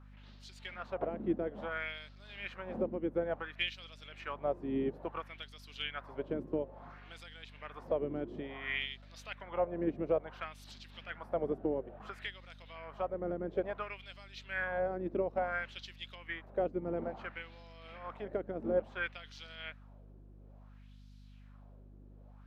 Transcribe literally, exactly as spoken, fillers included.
wszystkie nasze bramki, także no nie mieliśmy nic do powiedzenia, byli pięćdziesiąt razy lepsi od nas i w stu procentach zasłużyli na to zwycięstwo. My zagraliśmy bardzo słaby mecz i no z taką grą nie mieliśmy żadnych szans przeciwko tak mocnemu zespołowi. Wszystkiego brakowało, w żadnym elemencie nie dorównywaliśmy ani trochę przeciwnikowi, w każdym elemencie było o kilka klas lepszy, także